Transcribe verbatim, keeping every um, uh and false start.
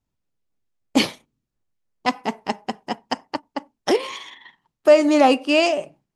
Pues mira que